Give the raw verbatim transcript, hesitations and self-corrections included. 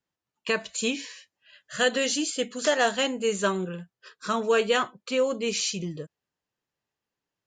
Captif, Radegis épousa la reine des Angles, renvoyant Théodechilde.